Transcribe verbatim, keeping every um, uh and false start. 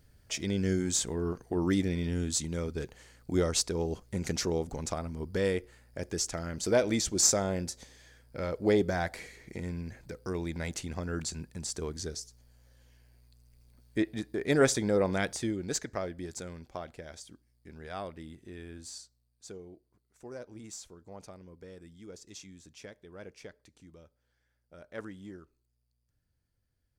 any news or, or read any news, you know that we are still in control of Guantanamo Bay at this time. So that lease was signed uh, way back in the early nineteen hundreds and, and still exists. It, it, interesting note on that too, and this could probably be its own podcast in reality, is so for that lease for Guantanamo Bay, the U S issues a check. They write a check to Cuba uh, every year.